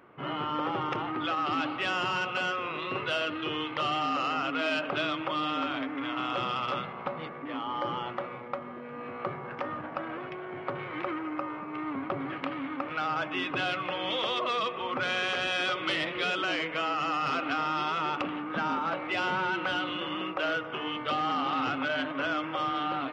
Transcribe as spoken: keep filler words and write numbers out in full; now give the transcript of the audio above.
लास्यानंद सुधारद मग्ना नाजिदनु पुरे मेघलगाना लास्यानंद सुधारद